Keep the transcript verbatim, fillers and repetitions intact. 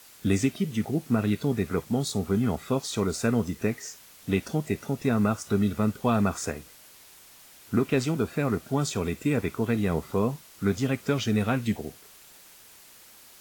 Les équipes du groupe Marieton Développement sont venues en force sur le salon d'Itex, les trente et trente et un mars deux mille vingt-trois à Marseille. L'occasion de faire le point sur l'été avec Aurélien Aufort, le directeur général du groupe.